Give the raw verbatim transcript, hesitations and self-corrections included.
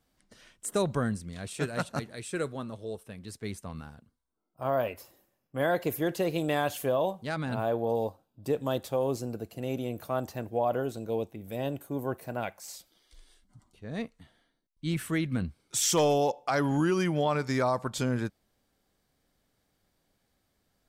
It still burns me. I should I, I should have won the whole thing just based on that. All right. Marek, if you're taking Nashville, yeah, man. I will dip my toes into the Canadian content waters and go with the Vancouver Canucks. Okay. E. Friedman. So I really wanted the opportunity to